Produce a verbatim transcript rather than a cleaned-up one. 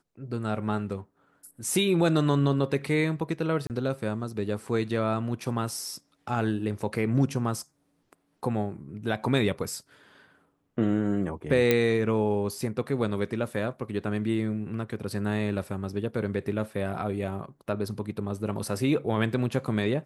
Don Armando. Sí, bueno, no, no, noté que un poquito la versión de La Fea Más Bella fue llevada mucho más al enfoque, mucho más como la comedia, pues. Mm, ok. Pero siento que, bueno, Betty la Fea, porque yo también vi un- una que otra escena de La Fea Más Bella, pero en Betty la Fea había tal vez un poquito más drama. O sea, sí, obviamente mucha comedia,